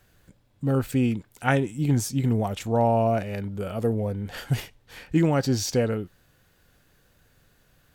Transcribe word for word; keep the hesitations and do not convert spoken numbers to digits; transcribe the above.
Murphy, I you can you can watch Raw and the other one. You can watch his stand-up.